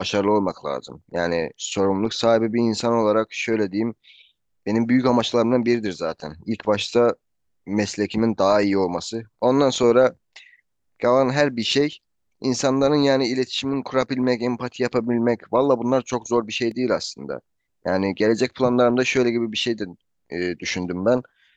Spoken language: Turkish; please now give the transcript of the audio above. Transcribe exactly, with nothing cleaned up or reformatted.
başarılı olmak lazım. Yani sorumluluk sahibi bir insan olarak şöyle diyeyim. Benim büyük amaçlarımdan biridir zaten. İlk başta meslekimin daha iyi olması. Ondan sonra kalan her bir şey insanların yani iletişimini kurabilmek, empati yapabilmek. Valla bunlar çok zor bir şey değil aslında. Yani gelecek planlarımda şöyle gibi bir şey de e, düşündüm ben.